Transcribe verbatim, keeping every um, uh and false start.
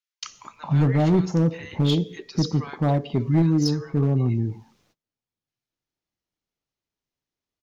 On the very first page, it described the Berea ceremony.